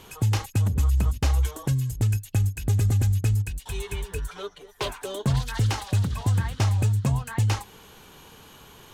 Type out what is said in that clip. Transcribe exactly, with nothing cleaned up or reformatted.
Get in the club, get fucked up all night long, all night long, all night long.